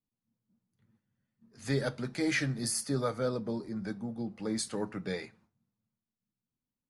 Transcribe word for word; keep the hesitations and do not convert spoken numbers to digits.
The application is still available in the Google Play Store today.